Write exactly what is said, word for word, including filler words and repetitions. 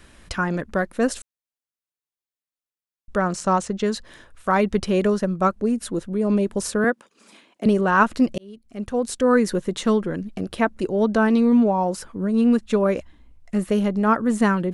time at breakfast. Brown sausages, fried potatoes, and buckwheats with real maple syrup. And he laughed and ate and told stories with the children and kept the old dining room walls ringing with joy as they had not resounded